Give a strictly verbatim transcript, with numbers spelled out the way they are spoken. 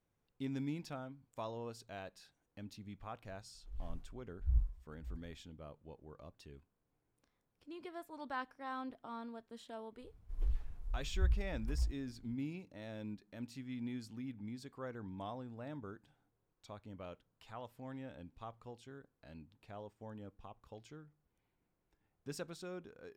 In the meantime, follow us at M T V Podcasts on Twitter for information about what we're up to. Can you give us a little background on what the show will be? I sure can. This is me and M T V News lead music writer Molly Lambert talking about California and pop culture and California pop culture. This episode, uh,